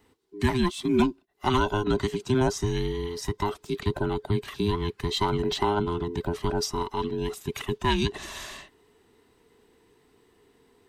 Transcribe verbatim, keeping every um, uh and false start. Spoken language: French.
derrière ce nom. Alors, euh, donc effectivement, c'est cet article qu'on a coécrit avec Charline Charles lors des conférences à, à l'Université Créteil.